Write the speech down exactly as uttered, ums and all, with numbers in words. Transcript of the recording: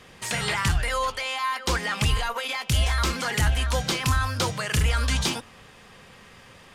Se la teotea con la amiga bellaqueando, el ático quemando, perreando y chingando.